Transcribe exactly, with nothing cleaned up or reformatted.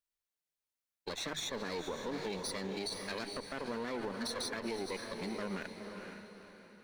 La xarxa d'aigua contra incendis agafa part de l'aigua necessària directament del mar.